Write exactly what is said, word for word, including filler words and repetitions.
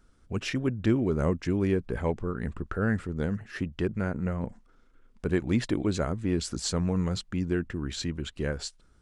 What she would do without Juliet to help her in preparing for them, she did not know. But at least it was obvious that someone must be there to receive his guest.